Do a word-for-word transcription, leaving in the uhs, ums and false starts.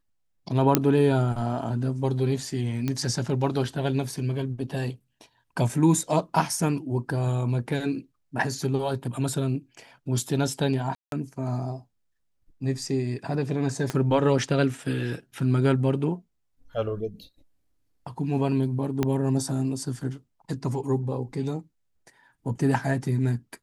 انا برضو ليا اهداف، برضو نفسي نفسي اسافر برضو اشتغل نفس المجال بتاعي، كفلوس أ- احسن، وكمكان بحس اللي هو تبقى مثلا وسط ناس تانية احسن. فنفسي هدفي ان انا اسافر بره واشتغل في في المجال برضو، حلو جدا. اكون مبرمج برضو بره، مثلا اسافر حتة في اوروبا او كده وابتدي حياتي هناك.